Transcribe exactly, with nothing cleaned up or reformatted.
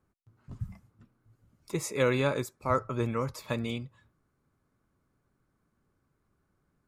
This area is part of the North Pennine.